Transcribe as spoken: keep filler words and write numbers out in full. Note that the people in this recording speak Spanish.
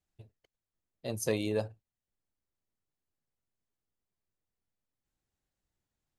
enseguida.